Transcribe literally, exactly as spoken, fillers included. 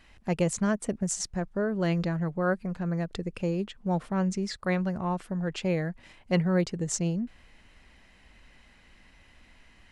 "I guess not," said Missus Pepper, laying down her work and coming up to the cage, while Phronsie, scrambling off from her chair, and hurried to the scene.